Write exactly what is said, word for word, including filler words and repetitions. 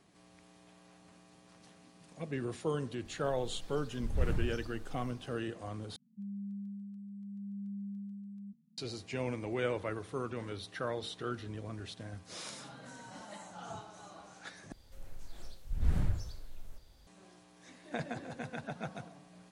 I'll be referring to Charles Spurgeon quite a bit. He had a great commentary on this. This is Joan and the Whale. If I refer to him as Charles Sturgeon, you'll understand.